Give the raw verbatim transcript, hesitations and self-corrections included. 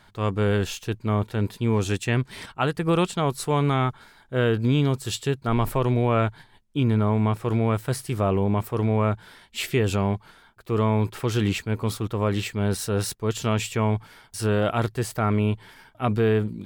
to aby Szczytno tętniło życiem, ale tegoroczna odsłona Dni Nocy Szczytna ma formułę inną, ma formułę festiwalu, ma formułę świeżą, którą tworzyliśmy, konsultowaliśmy ze społecznością, z artystami, aby